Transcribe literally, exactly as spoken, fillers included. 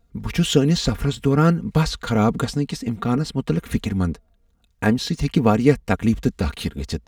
بہٕ چھس سٲنس سفرس دوران بس خراب گژھنہٕ کس امکانس متعلق فکر مند، امہ سۭتۍ ہیٚکہ واریاہ تکلیف تہٕ تاخیر گژھتھ۔